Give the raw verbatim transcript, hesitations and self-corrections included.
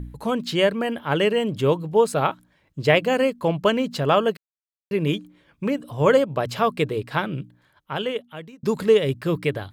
ᱡᱚᱠᱷᱚᱱ ᱪᱮᱭᱟᱨᱢᱮᱱ ᱟᱞᱮᱨᱮᱱ ᱡᱚᱜ ᱵᱚᱥ ᱟᱜ ᱡᱟᱭᱜᱟ ᱨᱮ ᱠᱳᱢᱯᱟᱱᱤ ᱪᱟᱞᱟᱣ ᱞᱟᱹᱜᱤᱫ ᱨᱤᱱᱤᱡ ᱢᱤᱫ ᱦᱚᱲᱮ ᱵᱟᱪᱷᱟᱣ ᱠᱮᱫᱮ ᱠᱷᱟᱱ ᱟᱞᱮ ᱟᱹᱰᱤ ᱫᱩᱠ ᱞᱮ ᱟᱹᱭᱠᱟᱹᱣ ᱠᱮᱫᱟ ᱾